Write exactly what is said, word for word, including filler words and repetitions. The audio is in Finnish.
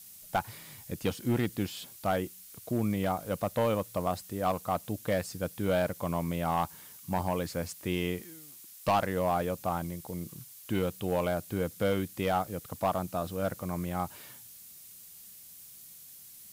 että, että jos yritys tai kunnia jopa toivottavasti alkaa tukea sitä työergonomiaa, mahdollisesti tarjoaa jotain niin kuin työtuoleja, työpöytiä, jotka parantaa sun ergonomiaa,